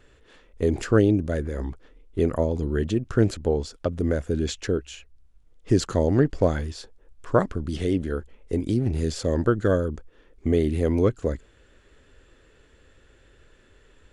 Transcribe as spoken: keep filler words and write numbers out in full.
and trained by them in all the rigid principles of the Methodist Church. His calm replies, proper behavior, and even his somber garb made him look like